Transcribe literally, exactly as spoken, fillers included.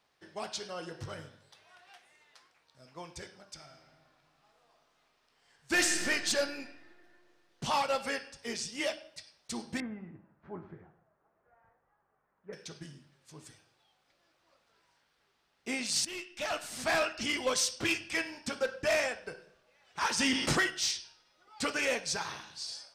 Watching or you're praying. I'm going to take my time. This vision, part of it is yet to be fulfilled. Yet to be fulfilled. Ezekiel felt he was speaking to the dead as he preached to the exiles.